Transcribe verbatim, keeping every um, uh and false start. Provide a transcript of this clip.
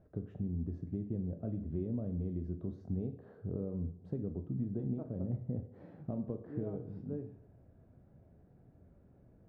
kakšnim desetletjem ali dvema imeli za to sneg, vse ga bo tudi zdaj nekaj, ne? Ampak... Ja, zdaj.